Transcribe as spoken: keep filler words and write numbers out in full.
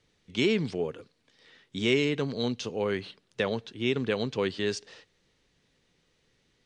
gegeben wurde. Jedem unter euch, der, jedem, der unter euch ist,